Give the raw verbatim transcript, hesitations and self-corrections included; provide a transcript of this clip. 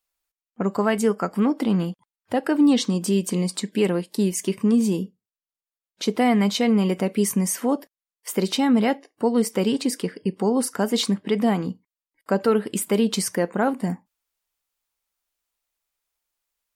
Руководил как внутренней, так и внешней деятельностью первых киевских князей. Читая начальный летописный свод, встречаем ряд полуисторических и полусказочных преданий, в которых историческая правда